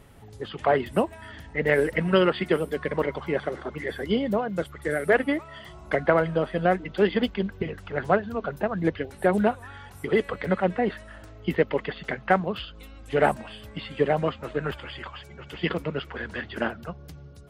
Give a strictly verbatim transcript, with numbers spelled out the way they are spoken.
de su país, ¿no? En, el, en uno de los sitios donde tenemos recogidas a las familias allí, ¿no? En una especie de albergue, cantaban el himno nacional. Entonces yo vi que, que, que las madres no cantaban, y le pregunté a una, digo, oye, ¿por qué no cantáis? Y dice, porque si cantamos, lloramos, y si lloramos nos ven nuestros hijos, y nuestros hijos no nos pueden ver llorar, ¿no?